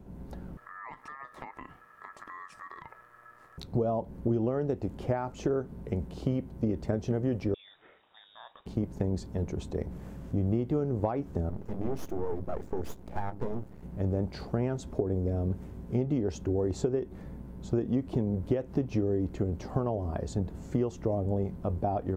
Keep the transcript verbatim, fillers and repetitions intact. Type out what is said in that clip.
Well, we learned that to capture and keep the attention of your jurors, keep things interesting, you need to invite them into your story by first tapping and then transporting them into your story so that so that you can get the jury to internalize and to feel strongly about your